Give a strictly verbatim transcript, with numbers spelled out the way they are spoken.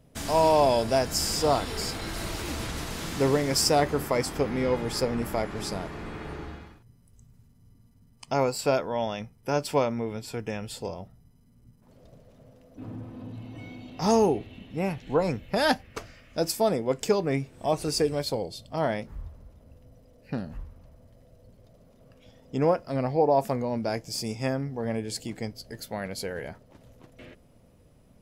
Oh, that sucks. The Ring of Sacrifice put me over seventy-five percent. I was fat rolling. That's why I'm moving so damn slow. Oh, yeah, ring. Heh! That's funny. What killed me also saved my souls. Alright. Hmm. You know what? I'm going to hold off on going back to see him. We're going to just keep exploring this area.